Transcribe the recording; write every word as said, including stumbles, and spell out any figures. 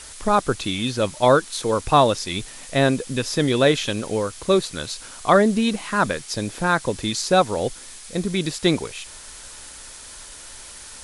Properties of arts or policy, and dissimulation or closeness, are indeed habits and faculties several, and to be distinguished.